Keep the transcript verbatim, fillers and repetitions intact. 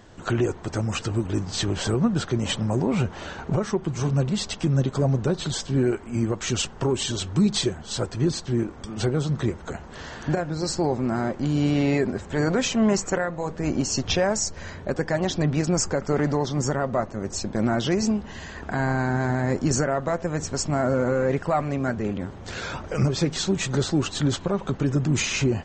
лет, потому что выглядите вы все равно бесконечно моложе. Ваш опыт журналистики на рекламодательстве и вообще спросе сбытия, соответствии завязан крепко. Да, безусловно. И в предыдущем месте работы, и сейчас это, конечно, бизнес, который должен зарабатывать себе на жизнь э, и зарабатывать в основ... рекламной моделью. На всякий случай для слушателей справка: предыдущие